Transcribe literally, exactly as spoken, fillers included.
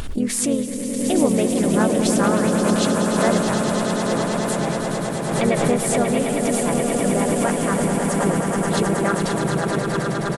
You see, it will make your mother sorry when she read about it, and if this Sylvia had decided that no matter what happened at school, she would not.